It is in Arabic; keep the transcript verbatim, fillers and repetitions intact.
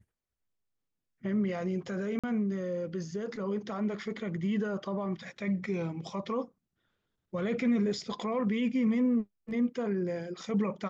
فاهم؟ يعني انت دايما آه، بالذات لو انت عندك فكرة جديدة طبعا بتحتاج آه، مخاطرة، ولكن الاستقرار بيجي من ان انت ال- الخبرة